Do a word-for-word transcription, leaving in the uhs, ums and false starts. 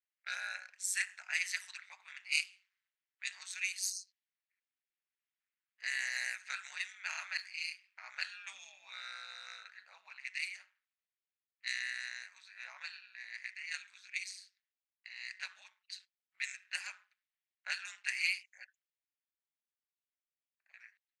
فست عايز ياخد الحكم من ايه؟ من اوزوريس. آه فالمهم عمل ايه؟ عمل له آه الاول هديه، آه عمل هديه لاوزوريس، آه تابوت من الذهب. قال له انت ايه؟